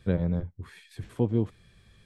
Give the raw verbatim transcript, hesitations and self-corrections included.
É, né? O fi- Se for ver o